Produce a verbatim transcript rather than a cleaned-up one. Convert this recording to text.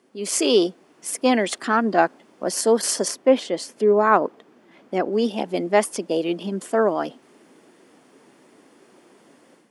You see, Skinner's conduct was so suspicious throughout that we have investigated him thoroughly.